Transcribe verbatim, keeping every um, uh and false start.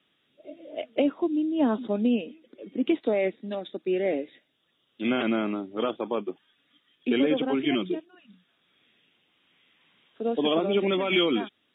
Έχω μείνει άφωνη. Βρήκε το έθνος, το πήρες? Ναι, ναι, ναι. Γράφτα πάντα. Και λέει πώς γίνονται. Φωτογραφίες έχουν βάλει όλες.